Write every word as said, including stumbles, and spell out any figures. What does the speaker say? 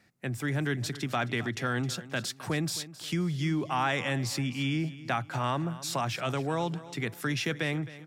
and three hundred sixty-five day returns. That's Quince, Q U I N C E dot com slash Otherworld to get free shipping